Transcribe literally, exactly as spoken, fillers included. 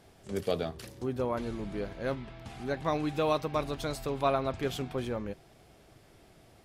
wypada. Widowa nie lubię. Ja, jak mam Widowa, to bardzo często uwalam na pierwszym poziomie.